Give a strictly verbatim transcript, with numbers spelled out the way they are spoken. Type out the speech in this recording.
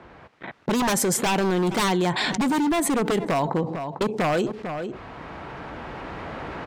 Prima sostarono in Italia, dove rimasero per poco, e poi